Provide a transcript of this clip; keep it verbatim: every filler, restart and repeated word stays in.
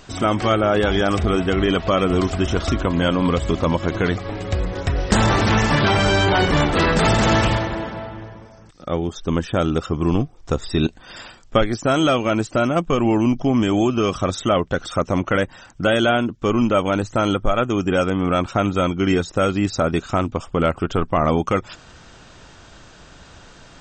اسلام پاله یاغیانو سره د جګړې لپاره د روس د شخصي کمپنیانو مرستو ته مخه کړې. او اوس د مشال د خبرونو تفصیل. پاکستان له افغانستانه پر وړونکو میوو د خرڅلاو ټکس ختم کړی. دا اعلان پرون د افغانستان لپاره د وزیر اعظم عمران خان ځانګړي استازي صادق خان په خپل ټویټر پاڼه وکړ.